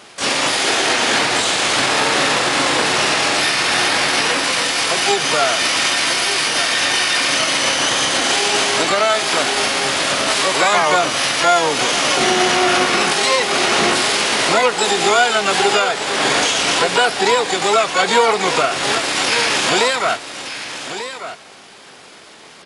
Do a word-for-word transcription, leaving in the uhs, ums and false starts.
Ocupa. Gorąco. Лампа, пауза. Здесь можно визуально наблюдать, когда стрелка была повернута влево, влево.